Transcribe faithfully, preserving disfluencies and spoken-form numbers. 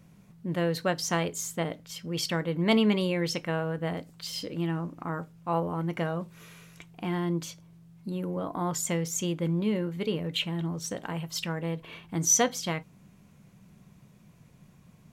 those websites that we started many, many years ago that, you know, are all on the go. And you will also see the new video channels that I have started, and Substack.